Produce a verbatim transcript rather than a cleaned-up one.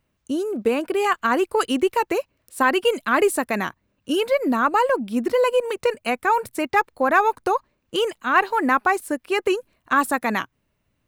ᱤᱧ ᱵᱮᱝᱠ ᱨᱮᱭᱟᱜ ᱟᱹᱨᱤ ᱠᱚ ᱤᱫᱤ ᱠᱟᱛᱮ ᱥᱟᱹᱨᱤᱜᱮᱧ ᱟᱹᱲᱤᱥ ᱟᱠᱟᱱᱟ ᱾ ᱤᱧᱨᱮᱱ ᱱᱟᱵᱟᱞᱚᱠ ᱜᱤᱫᱽᱨᱟᱹ ᱞᱟᱹᱜᱤᱫ ᱢᱤᱫᱴᱟᱝ ᱮᱠᱟᱣᱩᱱᱴ ᱥᱮᱴᱼᱟᱯ ᱠᱚᱨᱟᱣ ᱚᱠᱛᱚ ᱤᱧ ᱟᱨᱦᱚᱸ ᱱᱟᱯᱟᱭ ᱥᱟᱹᱠᱭᱟᱹᱛ ᱤᱧ ᱟᱸᱥ ᱟᱠᱟᱱᱟ ᱾